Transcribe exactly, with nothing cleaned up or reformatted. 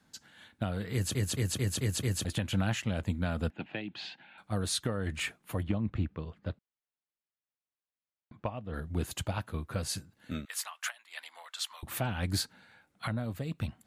Now, it's it's it's it's it's it's, it's internationally, I think, now that the vapes are a scourge for young people that bother with tobacco because mm. it's not trendy anymore to smoke. Fags are now vaping.